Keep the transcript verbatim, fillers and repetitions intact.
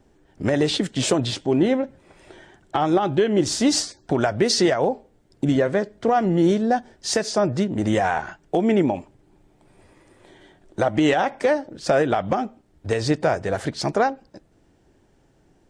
Mais les chiffres qui sont disponibles, en l'an deux mille six, pour la B C A O, il y avait trois mille sept cent dix milliards, au minimum. La B A C, c'est la Banque des États de l'Afrique centrale,